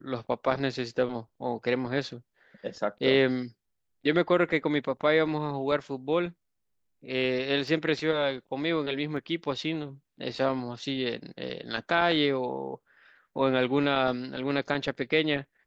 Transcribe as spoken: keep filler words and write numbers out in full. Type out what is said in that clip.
los papás necesitamos o queremos eso. Exacto. Em, yo me acuerdo que con mi papá íbamos a jugar fútbol. Eh, él siempre se iba conmigo en el mismo equipo, así, ¿no? Estábamos así en, en la calle o, o en alguna, alguna cancha pequeña.